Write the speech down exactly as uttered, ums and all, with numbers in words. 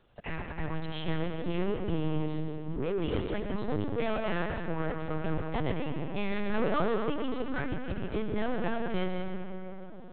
I want to share with you is really it's like the holy grail for for editing. And I would also be surprised if you didn't know about this.